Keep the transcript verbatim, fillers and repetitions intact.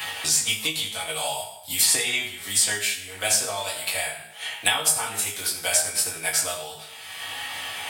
is you think you've done it all. You've saved, you've researched, you've invested all that you can. Now it's time to take those investments to the next level.